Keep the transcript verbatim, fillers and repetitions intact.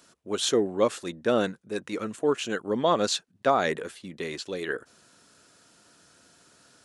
was so roughly done that the unfortunate Romanus died a few days later.